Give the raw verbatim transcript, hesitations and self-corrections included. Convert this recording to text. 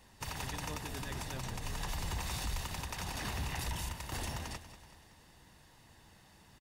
We can go to the next level.